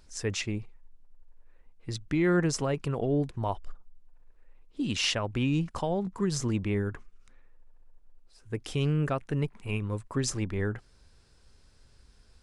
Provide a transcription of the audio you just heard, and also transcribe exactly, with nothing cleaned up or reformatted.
said she. "His beard is like an old mop. He shall be called Grizzly Beard." So the king got the nickname of Grizzly Beard.